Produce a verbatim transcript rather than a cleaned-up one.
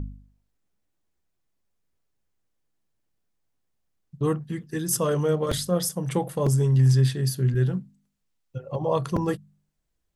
Dört büyükleri saymaya başlarsam çok fazla İngilizce şey söylerim. E, Ama aklımdaki